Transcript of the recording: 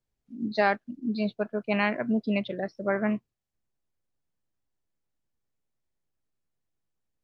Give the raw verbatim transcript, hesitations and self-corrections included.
যা জিনিসপত্র কেনার আপনি কিনে চলে আসতে পারবেন।